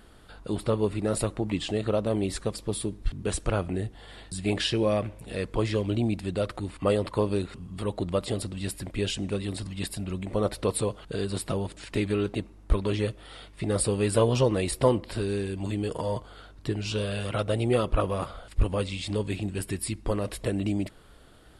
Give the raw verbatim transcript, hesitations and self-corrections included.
ustawy o finansach publicznych Rada Miejska w sposób bezprawny zwiększyła poziom, limit wydatków majątkowych w roku dwa tysiące dwudziestym pierwszym i dwa tysiące dwudziestym drugim ponad to, co zostało w tej wieloletniej prognozie finansowej założone. I stąd mówimy o tym, że Rada nie miała prawa wprowadzić nowych inwestycji ponad ten limit.